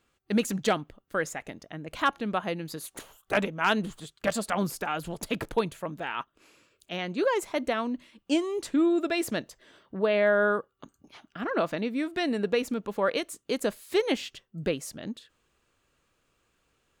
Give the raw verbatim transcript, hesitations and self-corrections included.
It makes him jump for a second, and the captain behind him says, "Steady, man, just get us downstairs. We'll take point from there." And you guys head down into the basement, where, I don't know if any of you have been in the basement before. It's it's a finished basement.